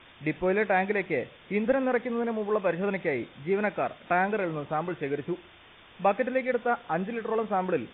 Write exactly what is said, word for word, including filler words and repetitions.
ഡിപ്പോയിലെ ടാങ്കിലേക്ക് ഇന്ധനം നിറയ്ക്കുന്നതിന് മുമ്പുള്ള പരിശോധനയ്ക്കായി ജീവനക്കാർ ടാങ്കറിൽ നിന്ന് സാമ്പിൾ ശേഖരിച്ചു. ബക്കറ്റിലേക്ക് എടുത്ത അഞ്ച് ലിറ്ററോളം സാമ്പിളിൽ